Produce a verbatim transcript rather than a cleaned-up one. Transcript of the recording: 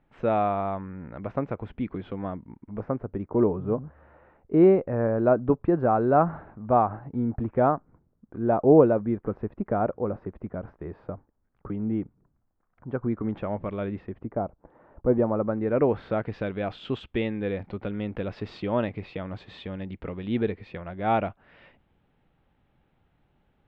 abbastanza cospicuo, insomma, abbastanza pericoloso. Mm. E eh, la doppia gialla va, implica la, o la virtual safety car o la safety car stessa. Quindi già qui cominciamo a parlare di safety car. Poi abbiamo la bandiera rossa che serve a sospendere totalmente la sessione, che sia una sessione di prove libere, che sia una gara.